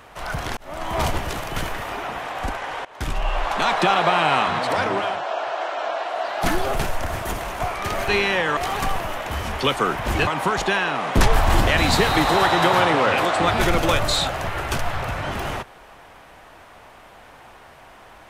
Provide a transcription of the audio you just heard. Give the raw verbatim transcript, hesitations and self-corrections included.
Knocked out of bounds. Right around the air. Clifford on first down. And he's hit before he can go anywhere. It looks like they're going to blitz.